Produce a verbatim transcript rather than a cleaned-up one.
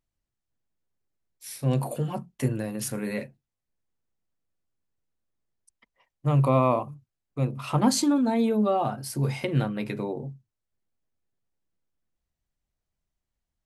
そう、なんか困ってんだよね、それで。なんか、うん話の内容がすごい変なんだけど、